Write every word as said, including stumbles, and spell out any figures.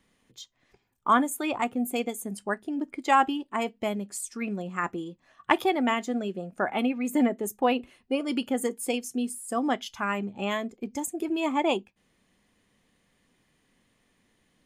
Honestly, I can say that since working with Kajabi, I have been extremely happy. I can't imagine leaving for any reason at this point, mainly because it saves me so much time and it doesn't give me a headache.